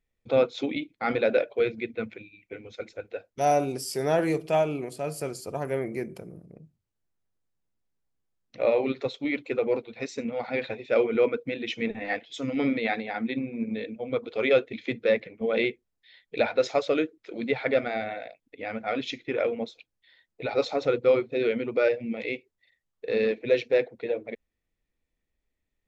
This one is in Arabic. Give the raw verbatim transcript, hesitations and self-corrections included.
طه دسوقي عامل اداء كويس جدا في ال- في المسلسل ده. لا، السيناريو بتاع المسلسل الصراحة جامد جدا يعني. اه، والتصوير كده برضو تحس ان هو حاجه خفيفه قوي، اللي هو ما تملش منها يعني، خصوصا ان هم يعني عاملين ان هم بطريقه الفيدباك، ان هو ايه، الاحداث حصلت ودي حاجه ما يعني ما اتعملتش كتير قوي مصر. الاحداث حصلت بقى ويبتدوا يعملوا بقى هم ايه، آه، فلاش باك وكده وحاجات.